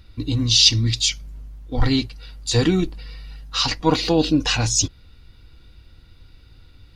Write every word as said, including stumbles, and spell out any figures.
Энэ шимэгч урыг зориуд халдварлуулан тараасан юм.